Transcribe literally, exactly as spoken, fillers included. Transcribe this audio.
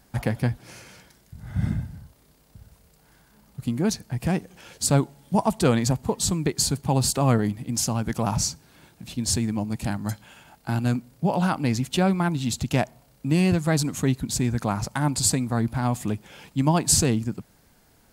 Okay, okay. Looking good. Okay. So what I've done is I've put some bits of polystyrene inside the glass, if you can see them on the camera. And um, what will happen is if Joe manages to get near the resonant frequency of the glass and to sing very powerfully, you might see that the